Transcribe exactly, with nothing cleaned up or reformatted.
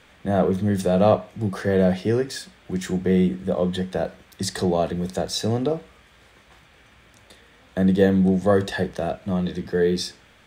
Now that we've moved that up, we'll create our helix, which will be the object that is colliding with that cylinder. And again, we'll rotate that ninety degrees